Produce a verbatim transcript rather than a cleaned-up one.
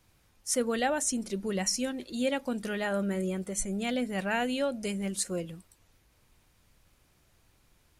Se volaba sin tripulación y era controlado mediante señales de radio desde el suelo.